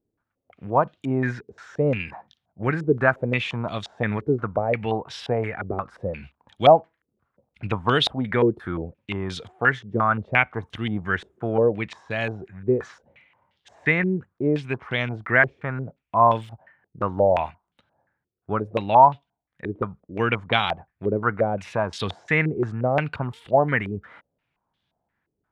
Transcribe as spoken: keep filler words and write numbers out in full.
What is sin? What is the definition of sin? What does the Bible say about sin? Well, the verse we go to is First John chapter three, verse four, which says this: sin is the transgression of the law. What is the law? It is the word of God, whatever God says. So sin is nonconformity